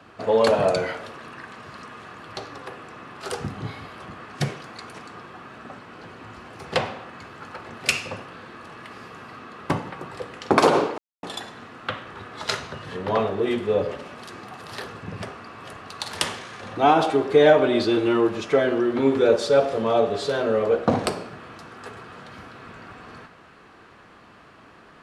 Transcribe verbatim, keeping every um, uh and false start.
Pull it out of there. You want to leave the nostril cavities in there. We're just trying to remove that septum out of the center of it.